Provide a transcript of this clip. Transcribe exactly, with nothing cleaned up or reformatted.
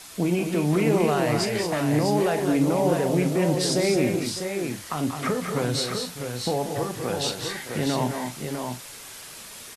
We need to realize and know like we know that we've been saved on purpose for purpose, you know.